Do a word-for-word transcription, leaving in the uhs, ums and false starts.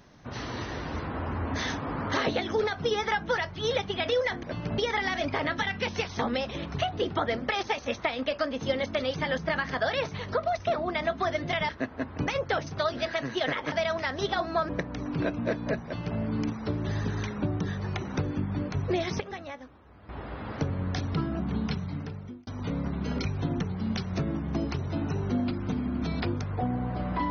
¿Hay alguna piedra por aquí? Le tiraré una piedra a la ventana para que se asome. ¿Qué tipo de empresa es esta? ¿En qué condiciones tenéis a los trabajadores? ¿Cómo es que una no puede entrar a... Vento, estoy decepcionada. Ver a una amiga un montón. Me has engañado.